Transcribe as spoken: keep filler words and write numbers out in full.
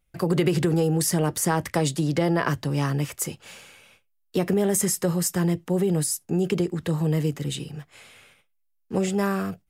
Jako kdybych do něj musela psát každý den a to já nechci. Jakmile se z toho stane povinnost, nikdy u toho nevydržím. Možná